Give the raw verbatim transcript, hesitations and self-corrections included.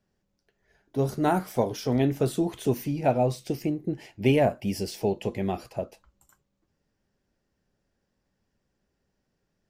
Durch Nachforschungen versucht Sophie herauszufinden, wer dieses Foto gemacht hat.